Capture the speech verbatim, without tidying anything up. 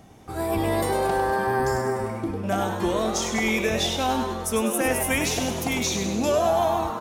快乐。那过去的伤总在随时提醒我